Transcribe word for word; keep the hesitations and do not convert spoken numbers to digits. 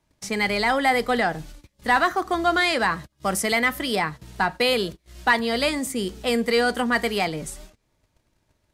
llenar el aula de color. Trabajos con goma eva, porcelana fría, papel, pañolensi, entre otros materiales.